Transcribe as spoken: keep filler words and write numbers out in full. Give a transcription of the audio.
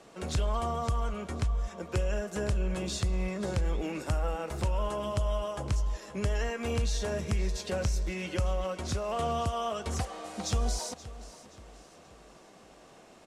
جان به دل میشینه اون حرفات، نمیشه هیچ کس بیاد جات جز